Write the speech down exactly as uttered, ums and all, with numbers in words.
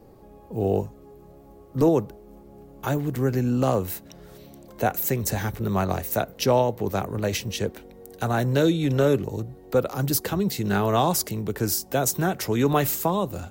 Or, Lord, I would really love that thing to happen in my life, that job or that relationship. And I know you know, Lord, but I'm just coming to you now and asking because that's natural. You're my Father.